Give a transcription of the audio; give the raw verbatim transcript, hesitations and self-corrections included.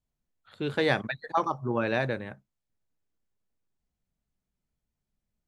คือขยันไม่ได้เท่ากับรวยแล้วเดี๋ยวนี้